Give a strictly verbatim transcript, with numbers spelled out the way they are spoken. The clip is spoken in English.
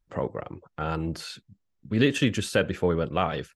program. And we literally just said before we went live,